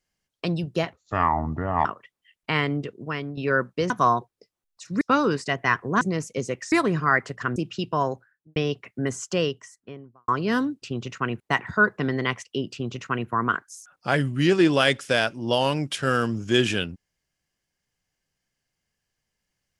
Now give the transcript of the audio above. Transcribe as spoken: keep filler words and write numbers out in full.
and you get found out. And when you're busy, it's exposed at that level, is extremely hard to come see people make mistakes in volume eighteen to twenty that hurt them in the next eighteen to twenty-four months. I really like that long-term vision